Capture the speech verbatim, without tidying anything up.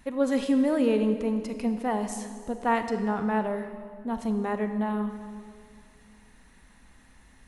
It was a humiliating thing to confess, but that did not matter. Nothing mattered now.